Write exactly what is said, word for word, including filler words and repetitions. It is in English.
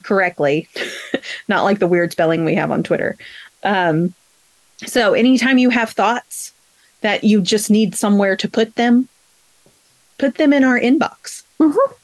correctly, not like the weird spelling we have on Twitter. Um, so anytime you have thoughts that you just need somewhere to put them, put them in our inbox. Mm-hmm.